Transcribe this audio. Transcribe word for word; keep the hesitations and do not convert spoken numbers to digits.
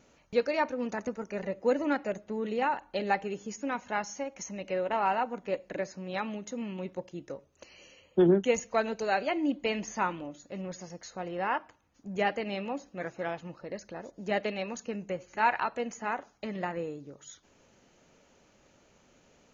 Yo quería preguntarte porque recuerdo una tertulia en la que dijiste una frase que se me quedó grabada porque resumía mucho muy poquito, uh-huh. que es cuando todavía ni pensamos en nuestra sexualidad, ya tenemos, me refiero a las mujeres, claro, ya tenemos que empezar a pensar en la de ellos.